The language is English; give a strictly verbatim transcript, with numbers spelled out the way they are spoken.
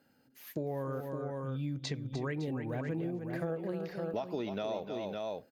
for, for you to bring in revenue currently? Luckily, no. Luckily, no.